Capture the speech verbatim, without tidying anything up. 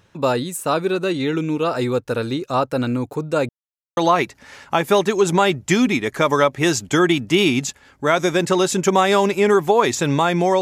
ಬಾಯಿ ಸಾವಿರದ ಏಳುನೂರ ಐವತ್ತರಲ್ಲಿ ಆತನನ್ನು ಖುದ್ದಾಗಿ light. I felt it was my duty to cover up his dirty deeds rather than to listen to my own inner voice and my moral